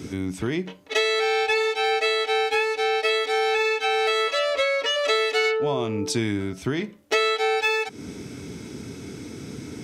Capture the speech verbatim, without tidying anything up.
two, three. One, two, three.